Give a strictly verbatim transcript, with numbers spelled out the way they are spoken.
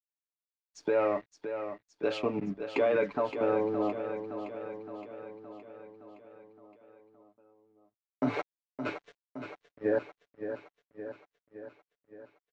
Das wäre wär, wär schon ein geiler Kampf. Ja, ja, ja, ja, ja.